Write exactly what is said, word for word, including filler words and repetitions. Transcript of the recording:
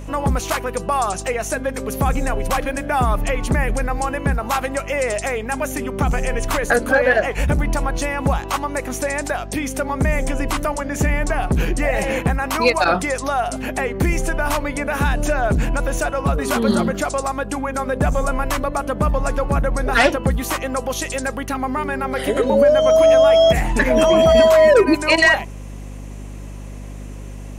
No, I'ma strike like a boss. Ayy, I said that it was foggy, now he's wiping it off. Age man, when I'm on it, man, I'm live in your ear. Ayy, now I see you proper and it's crystal clear. Ayy, every time I jam, what? I'ma make him stand up. Peace to my man, cause he be throwing his hand up. Yeah, and I knew yeah. I would get love. Ayy, peace to the homie in the hot tub. Nothing subtle, all these rappers mm. are in trouble. I'ma do it on the double, and my name about to bubble like the water in the hot tub. Where you sitting, no bullshitting. Every time I'm rhyming, I'ma keep it moving, never quitting like that. I'm about to bring it in a new way.